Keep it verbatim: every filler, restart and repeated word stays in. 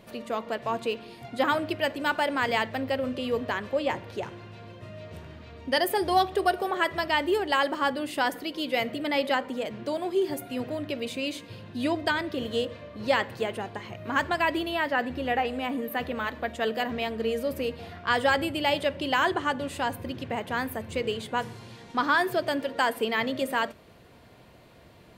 चौक पर पहुंचे, जहां उनकी प्रतिमा पर माल्यार्पण कर उनके योगदान को याद किया। दरअसल दो अक्टूबर को महात्मा गांधी और लाल बहादुर शास्त्री की जयंती मनाई जाती है। दोनों ही हस्तियों को उनके विशेष योगदान के लिए याद किया जाता है। महात्मा गांधी ने आज़ादी की लड़ाई में अहिंसा के मार्ग पर चलकर हमें अंग्रेजों से आज़ादी दिलाई, जबकि लाल बहादुर शास्त्री की पहचान सच्चे देशभक्त, महान स्वतंत्रता सेनानी के साथ